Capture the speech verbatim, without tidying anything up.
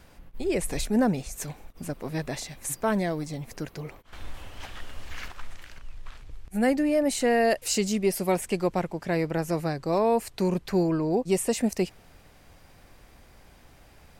I jesteśmy na miejscu. Zapowiada się wspaniały dzień w Turtulu. Znajdujemy się w siedzibie Suwalskiego Parku Krajobrazowego w Turtulu. Jesteśmy w tej